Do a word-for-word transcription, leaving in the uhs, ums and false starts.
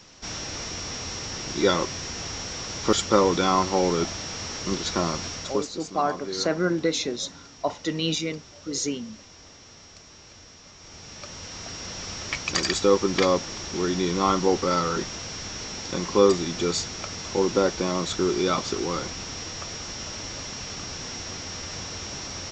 You gotta push the pedal down, hold it, and just kind of twist it. Also part of here. Several dishes of Tunisian cuisine. And it just opens up where you need a nine volt battery. Then close it, you just hold it back down and screw it the opposite way.